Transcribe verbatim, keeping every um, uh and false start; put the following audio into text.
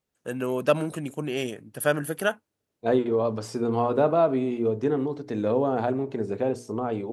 إنه ده ممكن يكون إيه، أنت فاهم الفكرة؟ أيوه، بس ده ما هو ده بقى بيودينا لنقطة اللي هو هل ممكن الذكاء الاصطناعي يقوم